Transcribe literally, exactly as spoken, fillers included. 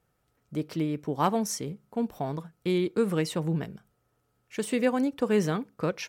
Des clés pour avancer, comprendre et œuvrer sur vous-même. Je suis Véronique Thorezin, coach,